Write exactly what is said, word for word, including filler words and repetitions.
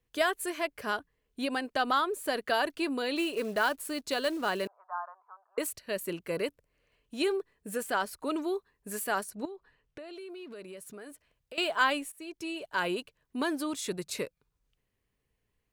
کیٛاہ ژٕ ہیٚککھا یِمَن تمام سرکار کہِ مٲلی اِمداد سۭتۍ چلن والٮ۪ن ادارن ہُنٛد لسٹ حٲصِل کٔرتھ یِم زٕ ساس کُنوُہ زٕ ساس وُہ تعلیٖمی ورۍ یَس مَنٛز اے آٮٔۍ سی ٹی ایی یٕک منظوٗر شُدٕ چھِ؟